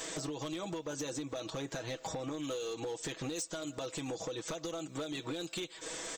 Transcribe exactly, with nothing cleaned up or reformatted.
از روحانیان با بعضی از این بندهای طرح قانون موافق نیستند، بلکه مخالفت دارند و میگویند که